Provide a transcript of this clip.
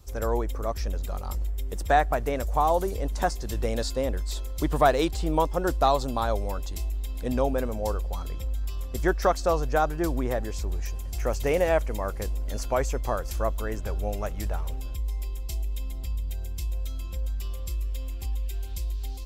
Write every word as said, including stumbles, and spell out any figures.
that our O E production is done on. It's backed by Dana quality and tested to Dana standards. We provide eighteen month, one hundred thousand mile warranty and no minimum order quantity. If your truck still has a job to do, we have your solution. Trust Dana Aftermarket and Spicer Parts for upgrades that won't let you down.